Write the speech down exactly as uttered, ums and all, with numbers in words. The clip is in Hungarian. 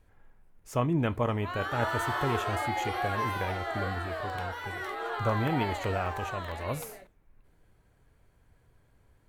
Szóval minden paramétert átveszik, teljesen szükségtelen ugrálni a különböző programok között. De ami ennél is csodálatosabb az az,